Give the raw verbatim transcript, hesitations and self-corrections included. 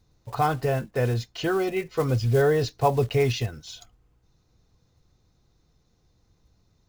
content that is curated from its various publications.